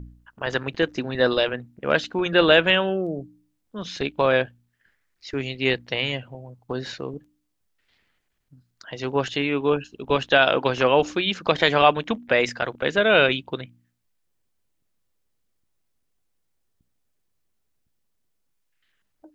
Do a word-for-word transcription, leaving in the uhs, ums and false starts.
Mas é muito antigo o Windows Eleven. Eu acho que o Windows Eleven é o. Não sei qual é. Se hoje em dia tem alguma coisa sobre. Mas eu gostei, eu gosto, eu gosto, da- eu gosto de jogar o FIFA, gosto de jogar muito o PES, cara. O PES era ícone.